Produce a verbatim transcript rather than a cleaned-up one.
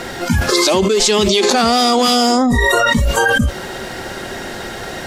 Chciałbyś odjechała